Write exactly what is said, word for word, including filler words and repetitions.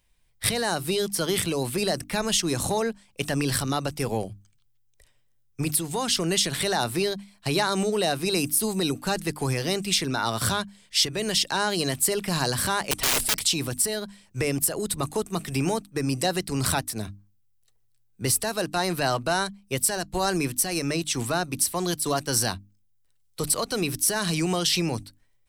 חיל האוויר צריך להוביל עד כמה שהוא יכול את המלחמה בטרור. מיצובו השונה של חיל האוויר היה אמור להביא לעיצוב מלוכד וקוהרנטי של מערכה, שבין השאר ינצל כהלכה את האפקט שיווצר באמצעות מכות מקדימות במידה ותונחתנה. בסתיו אלפיים וארבע יצא לפועל מבצע ימי תשובה בצפון רצועת עזה. תוצאות המבצע היו מרשימות.